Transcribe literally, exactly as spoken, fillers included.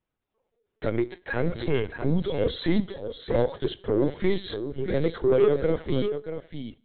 Damit Tanzen gut aussieht, braucht es Profis und eine Choreografie.